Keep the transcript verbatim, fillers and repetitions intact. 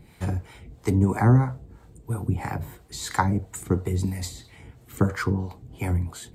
Uh, the new era where we have Skype for business, virtual hearings.